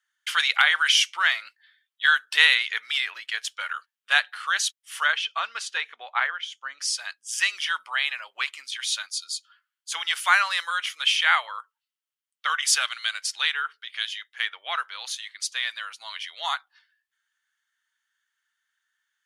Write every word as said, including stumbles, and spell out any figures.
For the Irish Spring, your day immediately gets better. That crisp, fresh, unmistakable Irish Spring scent zings your brain and awakens your senses. So when you finally emerge from the shower, thirty-seven minutes later, because you pay the water bill so you can stay in there as long as you want,